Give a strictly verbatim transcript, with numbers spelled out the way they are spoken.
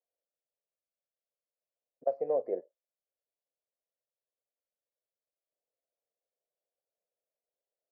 más inútil.